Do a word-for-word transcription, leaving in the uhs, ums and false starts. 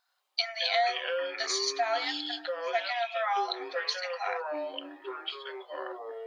In the end, the Stallions finished second overall in purchasing class.